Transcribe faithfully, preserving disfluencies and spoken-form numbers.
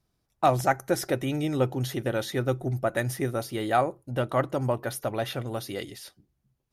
Els actes que tinguin la consideració de competència deslleial d'acord amb el que estableixen les lleis.